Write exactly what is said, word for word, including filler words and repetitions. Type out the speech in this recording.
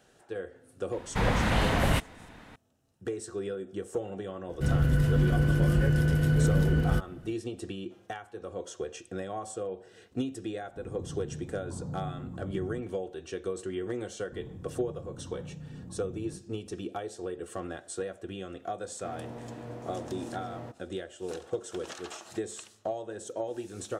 After the hook stretch, basically your phone will be on all the time. It'll be on the hook. So um, these need to be after the hook switch, and they also need to be after the hook switch because um, of your ring voltage that goes through your ringer circuit before the hook switch. So these need to be isolated from that. So they have to be on the other side of the uh, of the actual hook switch. Which this all this all these instructions.